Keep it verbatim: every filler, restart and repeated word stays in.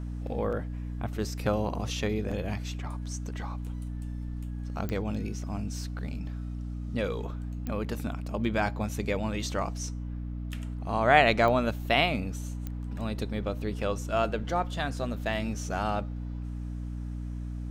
or after this kill I'll show you that it actually drops the drop. So I'll get one of these on screen. No, no it does not. I'll be back once I get one of these drops. Alright, I got one of the fangs. It only took me about three kills. Uh, the drop chance on the fangs, uh,